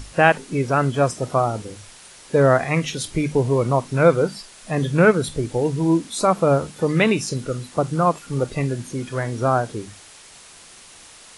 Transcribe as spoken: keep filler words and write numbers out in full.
That is unjustifiable. There are anxious people who are not nervous, and nervous people who suffer from many symptoms but not from the tendency to anxiety.